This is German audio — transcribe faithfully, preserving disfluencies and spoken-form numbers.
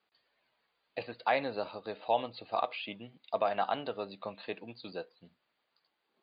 Es ist eine Sache, Reformen zu verabschieden, aber eine andere, sie konkret umzusetzen.